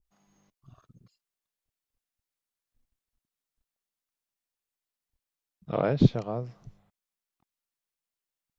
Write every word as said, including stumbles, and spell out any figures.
Ouais, Shiraz.